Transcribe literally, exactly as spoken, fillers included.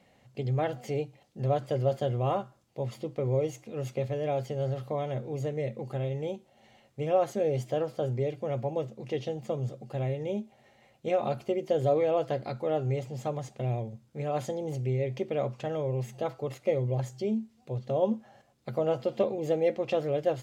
Keď v marci dvetisícdvadsaťdva po vstupe vojsk Ruskej federácie na zvrchované územie Ukrajiny vyhlásil jej starosta zbierku na pomoc utečencom z Ukrajiny, jeho aktivita zaujala tak akorát miestnu samosprávu. Vyhlásením zbierky pre občanov Ruska v Kurskej oblasti potom, ako na toto územie počas leta